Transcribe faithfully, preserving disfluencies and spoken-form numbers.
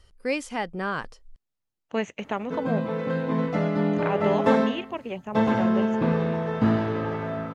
Grace had not. Pues estamos como a todo morir porque ya estamos mirando el sol.